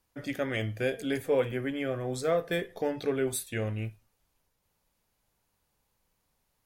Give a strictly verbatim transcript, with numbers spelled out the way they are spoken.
Anticamente le foglie venivano usate contro le ustioni.